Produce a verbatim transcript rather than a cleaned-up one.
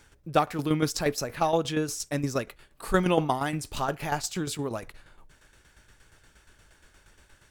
Doctor Loomis type psychologists and these like Criminal Minds podcasters who are like,